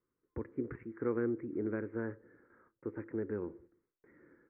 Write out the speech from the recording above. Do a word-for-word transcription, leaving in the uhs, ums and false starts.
pod tím příkrovem té inverze to tak nebylo.